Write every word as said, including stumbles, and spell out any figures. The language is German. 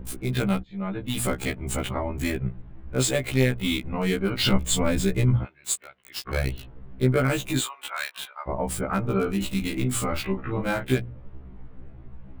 internationale Lieferketten vertrauen werden. Das erklärt die neue Wirtschaftsweise im Handelsblattgespräch. Im Bereich Gesundheit, aber auch für andere wichtige Infrastrukturmärkte